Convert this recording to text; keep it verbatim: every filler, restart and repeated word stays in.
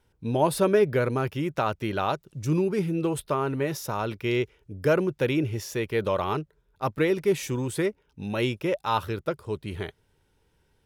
موسم گرما کی تعطیلات جنوبی ہندوستان میں سال کے گرم ترین حصے کے دوران اپریل کے شروع سے مئی کے آخر تک ہوتی ہیں۔